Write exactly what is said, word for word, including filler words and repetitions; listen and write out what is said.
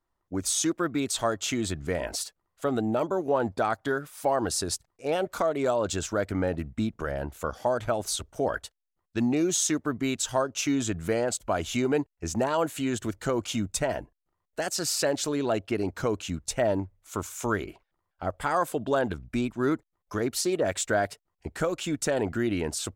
With SuperBeets Heart Chews Advanced, from the number one doctor, pharmacist, and cardiologist recommended beet brand for heart health support, the new SuperBeets Heart Chews Advanced by Human is now infused with Co Q ten. That's essentially like getting Co Q ten for free. Our powerful blend of beetroot, grapeseed extract, and Co Q ten ingredients